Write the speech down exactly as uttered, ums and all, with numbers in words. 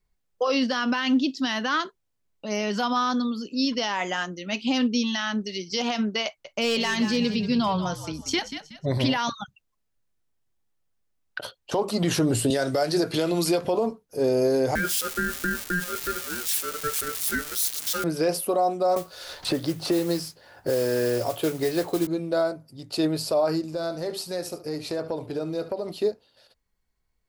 O yüzden ben gitmeden e, zamanımızı iyi değerlendirmek, hem dinlendirici hem de eğlenceli bir gün olması için Hı hı. planladım. Çok iyi düşünmüşsün. Yani bence de planımızı yapalım. Ee, restorandan, şey gideceğimiz e, atıyorum gece kulübünden, gideceğimiz sahilden hepsine hesa- e, şey yapalım, planını yapalım ki